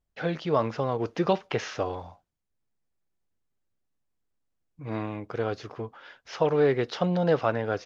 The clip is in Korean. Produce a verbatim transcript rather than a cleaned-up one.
혈기왕성하고 뜨겁겠어. 음, 그래가지고 서로에게 첫눈에 반해가지고